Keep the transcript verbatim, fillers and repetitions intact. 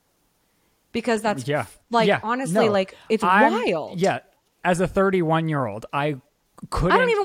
Because that's yeah. like, yeah. honestly, no. like it's I'm, wild. Yeah. As a thirty-one year old, I couldn't. I don't even